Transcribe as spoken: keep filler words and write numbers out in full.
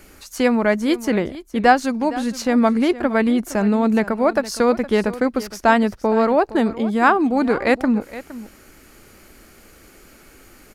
в тему родителей, и даже глубже, чем могли провалиться, но для кого-то все-таки этот выпуск станет поворотным, и я буду этому